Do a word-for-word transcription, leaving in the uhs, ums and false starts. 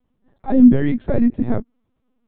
I am very excited to have